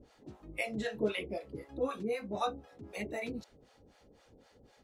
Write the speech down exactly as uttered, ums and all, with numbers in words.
engine को लेकर के, तो ये बहुत बेहतरीन